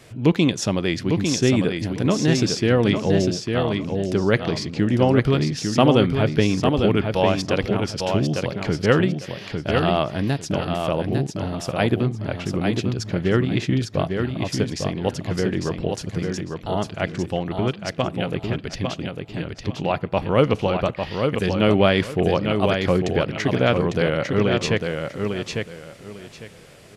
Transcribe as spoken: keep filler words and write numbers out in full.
Looking at some of these, we Looking can see that you know, they're not necessarily all, necessarily um, all directly um, security vulnerabilities. Security some of them have been some reported have by static analysis tools like Coverity, like uh, and that's not uh, infallible. That's not uh, so eight of them actually were mentioned as Coverity issues, but I've certainly seen lots of Coverity reports for things that aren't actual vulnerabilities, but you know, they can potentially they can look like a buffer overflow, but if there's no way for other code to be able to trigger that, or their earlier check, earlier check.